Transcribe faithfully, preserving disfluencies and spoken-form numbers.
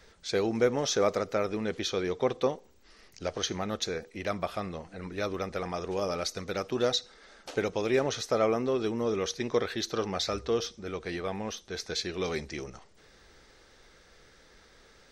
Según vemos, se va a tratar de un episodio corto. La próxima noche irán bajando ya durante la madrugada las temperaturas, pero podríamos estar hablando de uno de los cinco registros más altos de lo que llevamos de este siglo veintiuno.